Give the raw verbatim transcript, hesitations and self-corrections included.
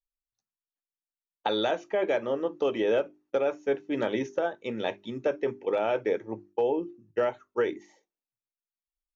Alaska ganó notoriedad tras ser finalista en la quinta temporada de RuPaul's Drag Race.